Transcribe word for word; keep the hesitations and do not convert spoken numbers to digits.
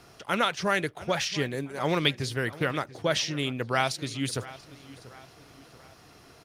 I'm not trying to question, and I want to make this very clear. I'm not questioning Nebraska's use of